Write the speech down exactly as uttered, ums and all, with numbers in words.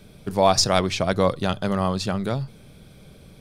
advice that I wish I got young, when I was younger.